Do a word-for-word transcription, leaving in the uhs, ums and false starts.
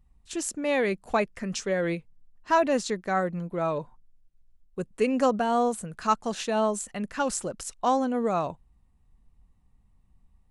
Just Mary, quite contrary, how does your garden grow? With dingle bells and cockle shells and cowslips all in a row.